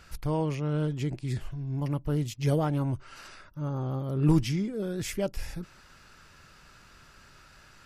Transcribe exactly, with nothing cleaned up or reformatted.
w to, że dzięki, można powiedzieć, działaniom ludzi świat